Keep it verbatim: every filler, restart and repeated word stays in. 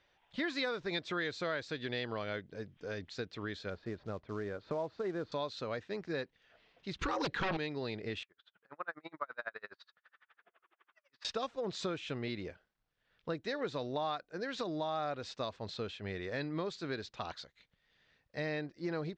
Here's the other thing, and Taria, sorry I said your name wrong. I, I, I said Teresa. I see it's now Taria. So I'll say this also. I think that he's probably commingling issues. And what I mean by that is stuff on social media. Like there was a lot, and there's a lot of stuff on social media, and most of it is toxic. And, you know, he